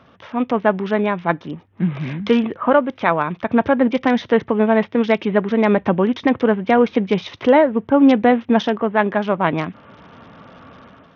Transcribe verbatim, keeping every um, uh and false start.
są to zaburzenia wagi, mhm. czyli choroby ciała. Tak naprawdę gdzieś tam jeszcze to jest powiązane z tym, że jakieś zaburzenia metaboliczne, które zadziały się gdzieś w tle zupełnie bez naszego zaangażowania.